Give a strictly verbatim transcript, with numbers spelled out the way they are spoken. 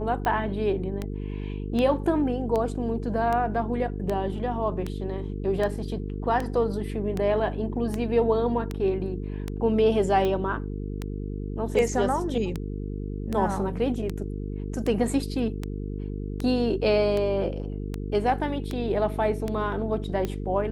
da tarde ele, né? E eu também gosto muito da, da, Julia, da Julia Roberts, né? Eu já assisti quase todos os filmes dela, inclusive eu amo aquele Comer, Rezar e Amar. Não sei Esse se você já assistiu. Eu não vi. Nossa, não. não acredito. Tu tem que assistir. Que é exatamente, ela faz uma... Não vou te dar spoiler,